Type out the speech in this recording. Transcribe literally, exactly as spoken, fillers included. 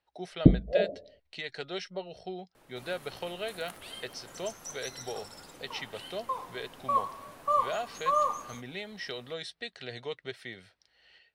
קל"ט, כי הקדוש ברוך הוא יודע בכל רגע את צאתו ואת בואו, את שיבתו ואת קומו, ואף את המילים שעוד לא הספיק להגות בפיו.